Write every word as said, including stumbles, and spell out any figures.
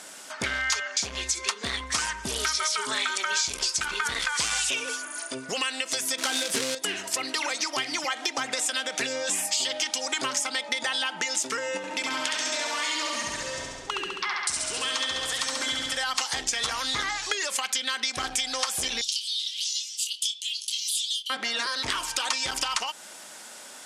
Shake it to the max. Please just rewind, let me shake it to the max. Woman, you physically fit. From the way you want, you want the baddest in the place. Shake it to the max and make the dollar bill spray. The back of the wine. Woman, you say you believe there for echelon. Be a fat in the body, no silly. Babylon after the after pop.